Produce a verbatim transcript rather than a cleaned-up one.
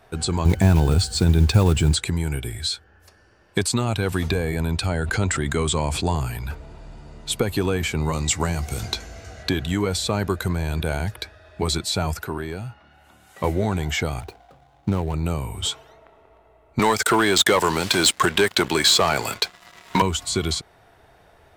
among analysts and intelligence communities. It's not every day an entire country goes offline. Speculation runs rampant. Did U S Cyber Command act? Was it South Korea? A warning shot? No one knows. North Korea's government is predictably silent. Most citizens